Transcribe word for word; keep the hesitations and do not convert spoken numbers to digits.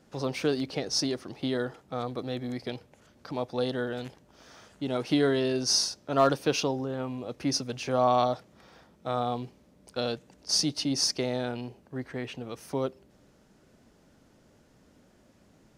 Well, I'm sure that you can't see it from here, um, but maybe we can come up later. And, you know, here is an artificial limb, a piece of a jaw, um, a C T scan, recreation of a foot.